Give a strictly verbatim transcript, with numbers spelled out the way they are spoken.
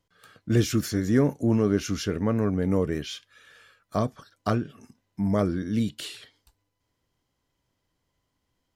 Le sucedió uno de sus hermanos menores, Abd al-Malik.